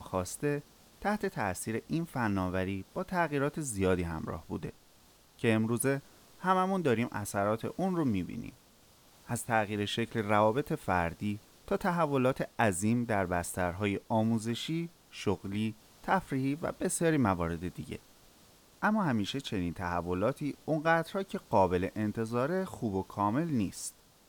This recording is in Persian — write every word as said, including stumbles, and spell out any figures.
خواسته تحت تأثیر این فناوری با تغییرات زیادی همراه بوده که امروزه هممون داریم اثرات اون رو میبینیم. از تغییر شکل روابط فردی تا تحولات عظیم در بسترهای آموزشی، شغلی، تفریحی و بسیاری موارد دیگه. اما همیشه چنین تحولاتی اونقدرها که قابل انتظار خوب و کامل نیست.